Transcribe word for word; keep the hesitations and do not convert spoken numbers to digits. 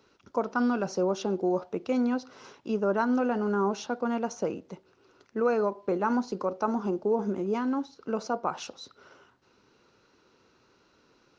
cortando la cebolla en cubos pequeños y dorándola en una olla con el aceite. Luego pelamos y cortamos en cubos medianos los zapallos.